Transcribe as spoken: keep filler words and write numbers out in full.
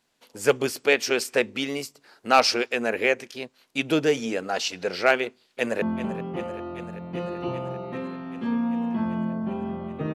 забезпечує стабільність нашої енергетики і додає нашій державі енергетики.